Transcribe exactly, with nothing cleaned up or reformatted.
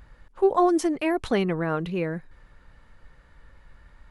Who owns an airplane around here?